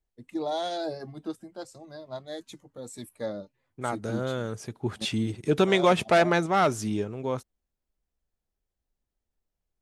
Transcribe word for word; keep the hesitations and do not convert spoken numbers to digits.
É que lá é muita ostentação, né? Lá não é tipo pra você ficar, você curtir. Nadando, você curtir. Eu também gosto de praia mais vazia, eu não gosto.